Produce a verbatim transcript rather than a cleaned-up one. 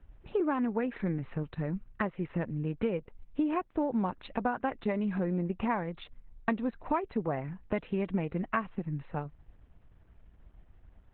He ran away from Mistletoe, as he certainly did. He had thought much about that journey home in the carriage, and was quite aware that he had made an ass of himself.